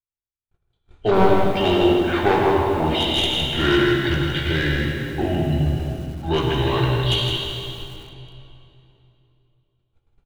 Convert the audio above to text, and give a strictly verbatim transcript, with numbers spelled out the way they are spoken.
All Ultron forces today contain Odin bloodlines.